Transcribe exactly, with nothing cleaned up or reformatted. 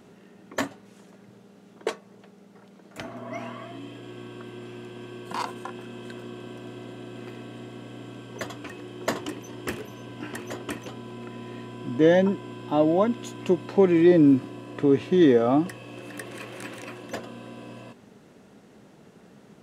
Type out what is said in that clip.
Then I want to put it in to here.